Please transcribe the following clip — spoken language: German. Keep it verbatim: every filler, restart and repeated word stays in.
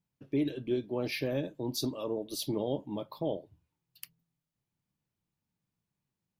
Chapelle de Guanchen und zum Arrondissement Mâcon.